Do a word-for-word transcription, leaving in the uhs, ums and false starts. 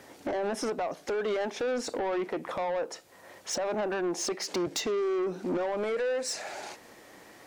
And this is about thirty inches, or you could call it seven hundred sixty-two millimeters.